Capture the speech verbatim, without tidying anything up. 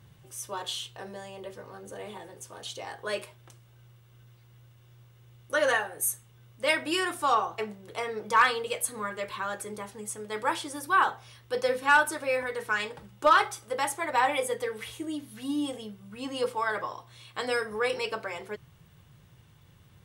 swatch a million different ones that I haven't swatched yet. Like, look at those. They're beautiful. I am dying to get some more of their palettes and definitely some of their brushes as well. But their palettes are very hard to find. But the best part about it is that they're really, really, really affordable. And they're a great makeup brand for